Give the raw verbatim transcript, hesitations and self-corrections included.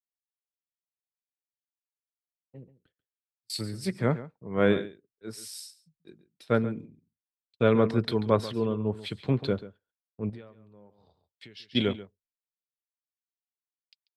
Bist du dir sicher? Weil es äh, trennen Real Madrid und Barcelona nur vier Punkte und die haben noch vier Spiele.